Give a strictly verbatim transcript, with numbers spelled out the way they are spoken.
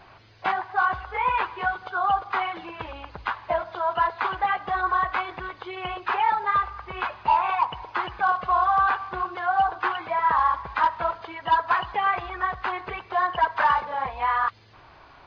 Eu só sei que eu sou feliz. Eu sou Vasco da Gama desde o dia em que eu nasci. É, e só posso me orgulhar. A torcida vascaína sempre canta pra ganhar.